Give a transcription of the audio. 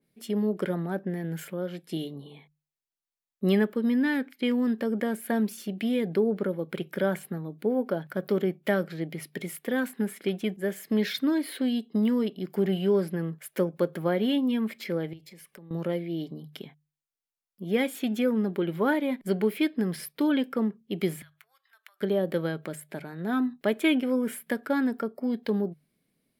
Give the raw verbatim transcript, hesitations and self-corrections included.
ему громадное наслаждение. Не напоминает ли он тогда сам себе доброго, прекрасного Бога, который также беспристрастно следит за смешной суетней и курьезным столпотворением в человеческом муравейнике? Я сидел на бульваре за буфетным столиком и, беззаботно поглядывая по сторонам, потягивал из стакана какую-то мудрую